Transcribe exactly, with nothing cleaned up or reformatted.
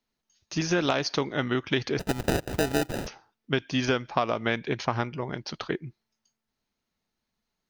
Diese Leistung ermöglicht es dem Hochpräsident, mit diesem Parlament in Verhandlungen zu treten.